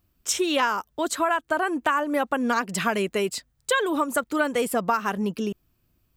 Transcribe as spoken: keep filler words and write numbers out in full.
छिया, ओ छौड़ा तरण तालमे अपन नाक झाड़ैत अछि। चलू हम सब तुरन्त एहिसँ बाहर निकली।